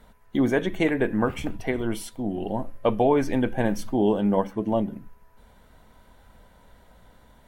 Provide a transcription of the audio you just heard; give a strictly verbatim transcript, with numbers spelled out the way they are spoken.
He was educated at Merchant Taylors' School, a boys' independent school in Northwood, London.